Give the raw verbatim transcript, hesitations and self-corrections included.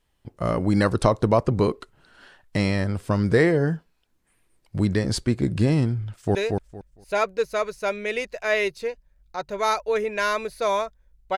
Uh, we never talked about the book. And from there, we didn't speak again for, for, for, for. शब्द सब सम्मिलित अछि अथवा ओहि नाम सँ